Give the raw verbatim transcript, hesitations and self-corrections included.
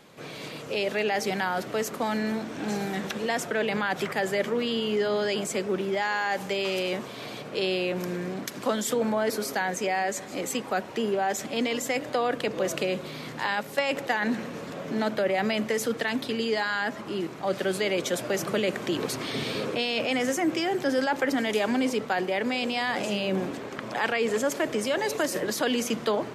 Eh, relacionados pues con mm, las problemáticas de ruido, de inseguridad, de eh, consumo de sustancias eh, psicoactivas en el sector que pues que afectan notoriamente su tranquilidad y otros derechos pues colectivos. Eh, en ese sentido, entonces la Personería Municipal de Armenia eh, a raíz de esas peticiones pues solicitó